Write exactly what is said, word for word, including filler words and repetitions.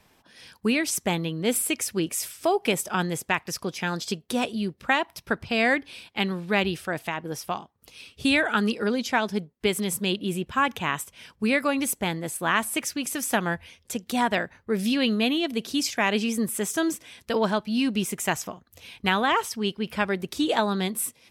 We are spending this six weeks focused on this back to school challenge to get you prepped, prepared, and ready for a fabulous fall. Here on the Early Childhood Business Made Easy podcast, we are going to spend this last six weeks of summer together reviewing many of the key strategies and systems that will help you be successful. Now, last week, we covered the key elements